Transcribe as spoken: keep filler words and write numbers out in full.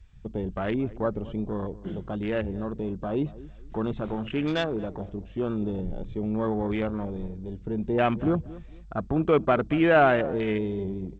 norte del país, cuatro o cinco localidades del norte del país, con esa consigna de la construcción de hacia un nuevo gobierno de, del Frente Amplio. A punto de partida, eh,